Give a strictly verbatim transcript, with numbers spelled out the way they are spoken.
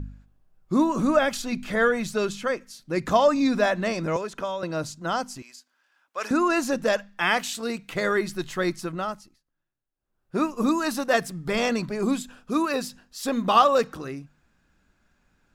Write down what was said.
Who, who actually carries those traits? They call you that name. They're always calling us Nazis. But who is it that actually carries the traits of Nazis? Who, who is it that's banning people? Who's, who is symbolically